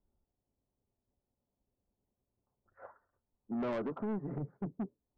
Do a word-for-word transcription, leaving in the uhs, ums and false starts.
No, yo creo que sí.